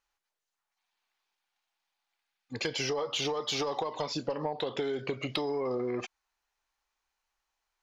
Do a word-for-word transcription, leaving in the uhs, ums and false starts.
Ok, tu joues à, tu joues à, tu joues à quoi principalement? Toi, t'es, t'es plutôt. euh,